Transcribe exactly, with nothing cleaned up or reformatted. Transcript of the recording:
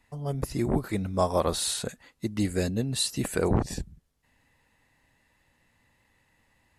Amtiweg n Meɣres i d-ibanen s tifawt.